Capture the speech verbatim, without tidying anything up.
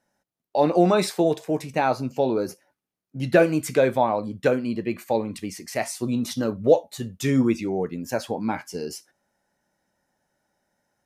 On almost forty thousand followers, you don't need to go viral. You don't need a big following to be successful. You need to know what to do with your audience. That's what matters.